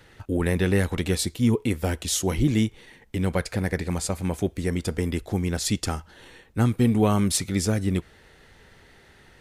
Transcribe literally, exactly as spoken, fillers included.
Unaendelea kutegea sikio idhaa Kiswahili inayopatikana katika masafa mafupi ya mita bendi kumi na sita. Na mpendwa msikilizaji, ni